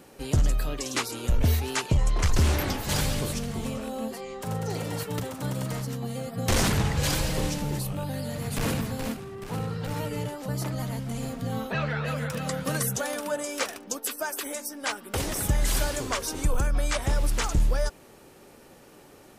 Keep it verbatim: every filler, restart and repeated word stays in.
The on the code and easy on the feet. When it's spraying with it, yeah. Boots fast to hit your noggin. In the same sudden motion, you heard me, your head was broken. Way up.